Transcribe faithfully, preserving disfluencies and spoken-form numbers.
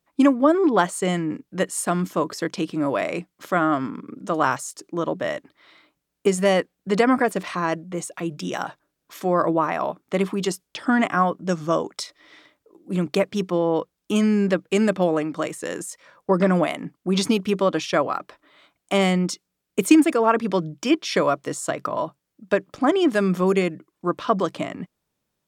You know, one lesson that some folks are taking away from the last little bit is that the Democrats have had this idea for a while that if we just turn out the vote, you know, get people in the in the polling places, we're going to win. We just need people to show up. And it seems like a lot of people did show up this cycle, but plenty of them voted Republican.